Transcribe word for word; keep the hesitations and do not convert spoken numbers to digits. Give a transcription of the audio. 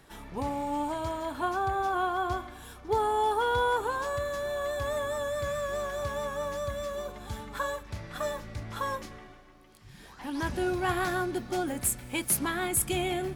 Whoa, whoa, ha, ha, ha. I'm not around the bullets, hits my skin.